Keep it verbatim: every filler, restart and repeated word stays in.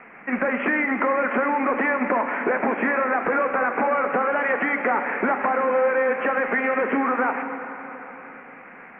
treinta y cinco del segundo tiempo, le pusieron la pelota a la puerta del área chica, la paró de derecha, definió de zurda.